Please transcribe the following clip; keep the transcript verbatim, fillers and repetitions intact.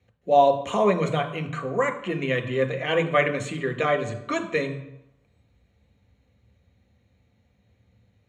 While Pauling was not incorrect in the idea that adding vitamin C to your diet is a good thing,